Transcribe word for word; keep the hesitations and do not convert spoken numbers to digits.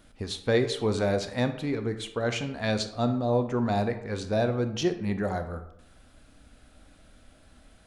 His face was as empty of expression, as unmelodramatic as that of a jitney driver.